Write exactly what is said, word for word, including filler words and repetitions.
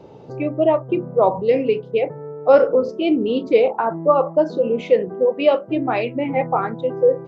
उसके ऊपर आपकी प्रॉब्लम लिखिए और उसके नीचे आपको आपका सॉल्यूशन जो भी आपके माइंड में है पांच